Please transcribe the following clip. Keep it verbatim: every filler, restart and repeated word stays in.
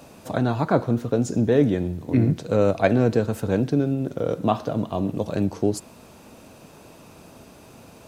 auf einer Hacker-Konferenz in Belgien und mhm. äh, eine der Referentinnen äh, machte am Abend noch einen Kurs